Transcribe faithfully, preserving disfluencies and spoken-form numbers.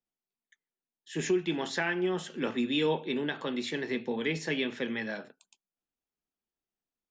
Sus últimos años los vivió en unas condiciones de pobreza y enfermedad.